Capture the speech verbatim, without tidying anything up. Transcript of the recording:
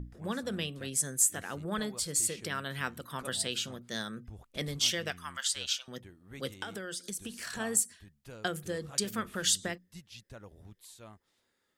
one of the main reasons that I wanted to sit down and have the conversation with them and then share that conversation with, with others is because of the different perspectives